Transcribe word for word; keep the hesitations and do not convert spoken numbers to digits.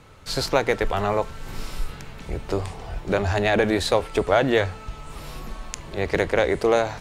Khusus lah kayak tip analog gitu, dan hanya ada di Softcube aja ya, kira-kira itulah